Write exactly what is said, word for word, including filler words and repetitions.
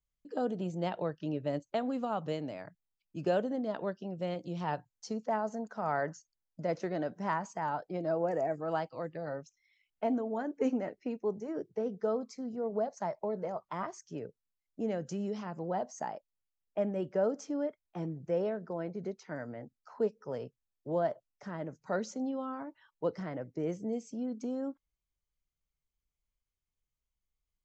You go to these networking events, and we've all been there. You go to the networking event, you have two thousand cards that you're going to pass out, you know, whatever, like hors d'oeuvres. And the one thing that people do, they go to your website, or they'll ask you, you know, do you have a website? And they go to it, and they are going to determine quickly what kind of person you are, what kind of business you do,